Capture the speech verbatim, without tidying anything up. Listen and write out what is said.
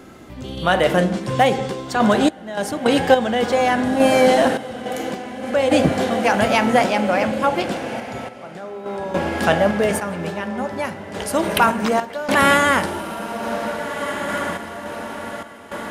Mà để phần đây cho một ít xúc một ít cơm ở đây cho em bê đi, không kẹo nữa em dậy em đó em khóc ấy. Còn đâu phần em bê xong thì mình ăn nốt nhá. Xúc bằng thìa cơ mà.